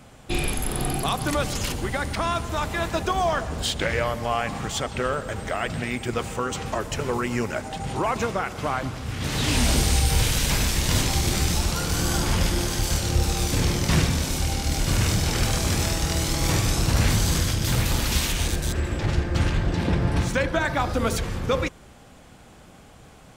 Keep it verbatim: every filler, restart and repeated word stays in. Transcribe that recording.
Optimus, we got Cons knocking at the door! Stay online, Perceptor, and guide me to the first artillery unit. Roger that, Prime. Stay back, Optimus! They'll be...